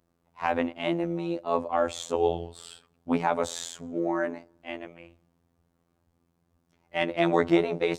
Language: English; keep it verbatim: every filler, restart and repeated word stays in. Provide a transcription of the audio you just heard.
have an enemy of our souls. We have a sworn enemy. And, and we're getting basically